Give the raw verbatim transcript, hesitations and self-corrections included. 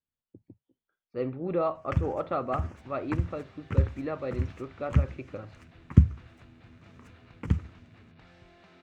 Sein Bruder Otto Otterbach war ebenfalls Fußballspieler bei den Stuttgarter Kickers.